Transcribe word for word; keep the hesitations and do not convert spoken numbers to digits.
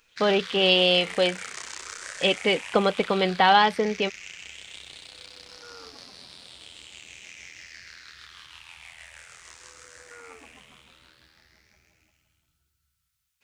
porque pues eh, te- como te comentaba hace un tiempo,